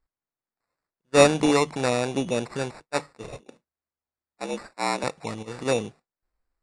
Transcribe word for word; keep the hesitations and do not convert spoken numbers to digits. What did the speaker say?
Then the old man began to inspect it, and he saw that one was limp.